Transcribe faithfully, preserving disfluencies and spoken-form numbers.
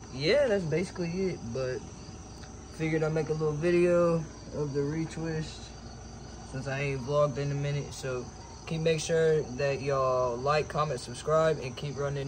yeah, that's basically it. But figured I'd make a little video of the retwist since I ain't vlogged in a minute. So keep make sure that y'all like, comment, subscribe, and keep running.